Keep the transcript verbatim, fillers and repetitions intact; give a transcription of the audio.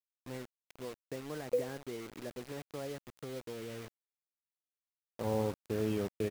me, digo, tengo las ganas de, y la próxima vez que vaya, estoy seguro que voy a ir. Ok, ok.